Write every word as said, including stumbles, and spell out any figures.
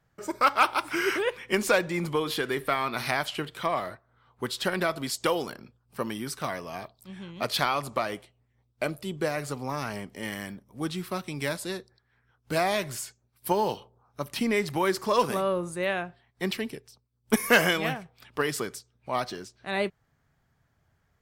Inside Dean's boat shed, they found a half-stripped car, which turned out to be stolen from a used car lot, mm-hmm. a child's bike, empty bags of lime, and would you fucking guess it? Bags full of teenage boys' clothing. Clothes, yeah. And trinkets. and yeah. like bracelets, watches. And I